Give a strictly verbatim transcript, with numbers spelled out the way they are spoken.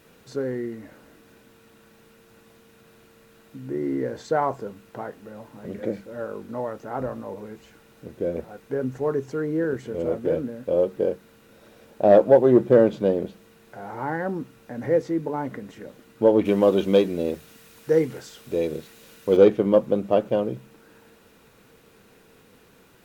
say be uh, south of Pikeville, I okay. guess, or north. I don't know which. Okay. I've been forty-three years since okay. I've been there. Okay. Uh, what were your parents' names? Uh, Hiram and Hetty Blankenship. What was your mother's maiden name? Davis. Davis. Were they from up in Pike County?